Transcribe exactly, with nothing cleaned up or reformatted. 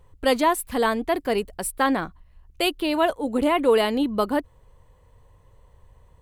प्रजा स्थलांतर करीत असताना ते केवळ उघड्या डोळ्यांनी बघत